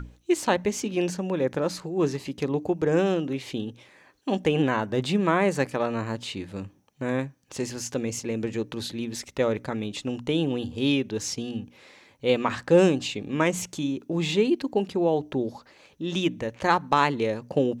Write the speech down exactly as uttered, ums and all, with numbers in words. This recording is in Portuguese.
e sai perseguindo essa mulher pelas ruas e fica elucubrando, enfim. Não tem nada demais aquela narrativa, né? Não sei se você também se lembra de outros livros que, teoricamente, não tem um enredo, assim, é, marcante, mas que o jeito com que o autor lida, trabalha com o